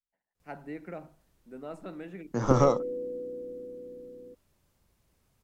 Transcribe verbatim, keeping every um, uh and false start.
حد يكره؟ ده انا اصلا ماشي غير كورة.